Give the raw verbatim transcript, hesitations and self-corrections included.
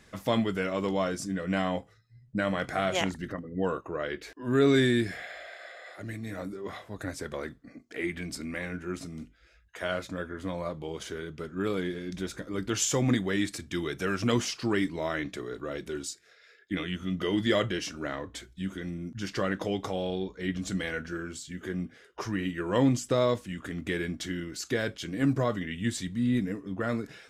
have fun with it. Otherwise, you know, now, now my passion yeah. is becoming work, right? Really, I mean, you know, what can I say about like agents and managers and cast records and all that bullshit? But really, it just like there's so many ways to do it. There's no straight line to it, right? There's, you know, you can go the audition route. You can just try to cold call agents and managers. You can create your own stuff. You can get into sketch and improv. You can do U C B and ground.